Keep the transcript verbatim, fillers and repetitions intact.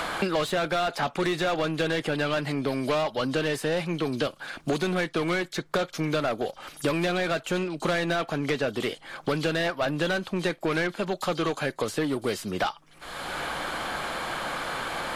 러시아가 자포리자 원전을 겨냥한 행동과 원전에서의 행동 등 모든 활동을 즉각 중단하고 역량을 갖춘 우크라이나 관계자들이 원전의 완전한 통제권을 회복하도록 할 것을 요구했습니다.